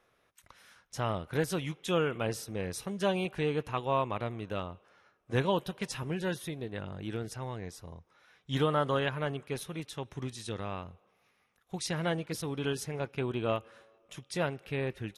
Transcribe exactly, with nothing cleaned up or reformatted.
자, 그래서 육 절 말씀에 선장이 그에게 다가와 말합니다. 내가 어떻게 잠을 잘 수 있느냐. 이런 상황에서 일어나 너의 하나님께 소리쳐 부르짖어라. 혹시 하나님께서 우리를 생각해 우리가 죽지 않게 될